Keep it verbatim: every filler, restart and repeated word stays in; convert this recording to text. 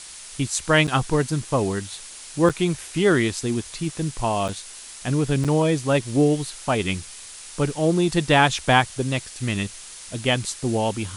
He sprang upwards and forwards, working furiously with teeth and paws, and with a noise like wolves fighting, but only to dash back the next minute against the wall behind.